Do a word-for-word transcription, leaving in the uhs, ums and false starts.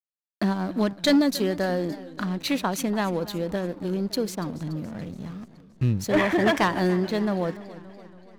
呃，我真的觉得啊、至少现在我觉得刘云就像我的女儿一样，嗯，所以我很感恩，真的我